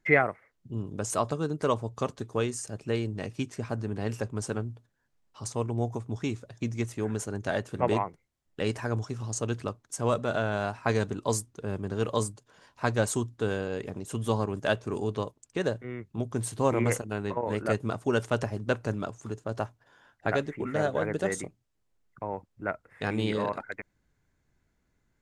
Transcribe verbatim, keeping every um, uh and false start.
مش يعرف. مم. بس اعتقد انت لو فكرت كويس هتلاقي ان اكيد في حد من عيلتك مثلا حصل له موقف مخيف. اكيد جيت في يوم مثلا انت قاعد في البيت طبعا. لقيت حاجه مخيفه حصلت لك، سواء بقى حاجه بالقصد آه، من غير قصد، حاجه صوت آه، يعني صوت ظهر وانت قاعد في الاوضه كده. امم. ممكن ستاره في. مثلا اه اللي لا. كانت مقفوله اتفتحت، الباب كان مقفول اتفتح. الحاجات لا، دي في كلها فعلا اوقات حاجات زي بتحصل. دي. اه لا، في يعني اه حاجات.